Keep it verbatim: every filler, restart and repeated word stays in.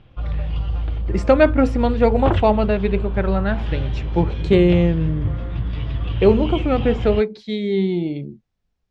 estão me aproximando de alguma forma da vida que eu quero lá na frente, porque eu nunca fui uma pessoa que